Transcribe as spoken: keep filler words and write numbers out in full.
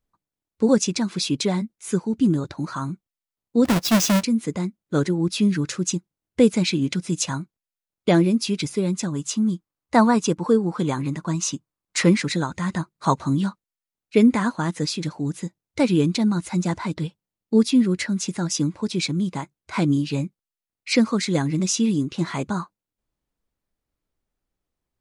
不过其丈夫许志安似乎并没有同行。舞蹈巨星甄子丹搂着吴君如出镜，被赞是宇宙最强。两人举止虽然较为亲密，但外界不会误会两人的关系，纯属是老搭档、好朋友。任达华则蓄着胡子，戴着圆毡帽参加派对。吴君如称其造型颇具神秘感，太迷人。身后是两人的昔日影片海报。